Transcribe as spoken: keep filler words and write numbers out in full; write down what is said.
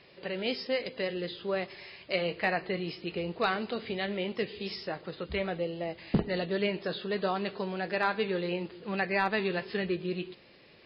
premesse e per le sue eh, caratteristiche, in quanto finalmente fissa questo tema del, della violenza sulle donne come una grave, violenza, una grave violazione dei diritti